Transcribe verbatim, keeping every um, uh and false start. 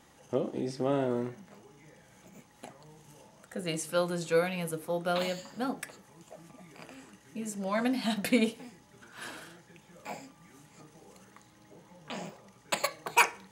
Oh, he's smiling. Because he's filled his drawer and he has a full belly of milk. He's warm and happy.